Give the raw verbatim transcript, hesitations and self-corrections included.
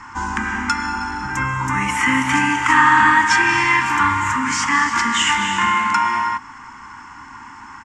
灰色的大街仿佛下着雪。